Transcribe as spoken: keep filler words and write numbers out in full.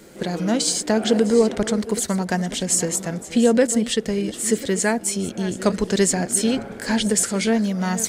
sprawność, tak żeby było od początku wspomagane przez system. W chwili obecnej przy tej cyfryzacji i komputeryzacji każde schorzenie ma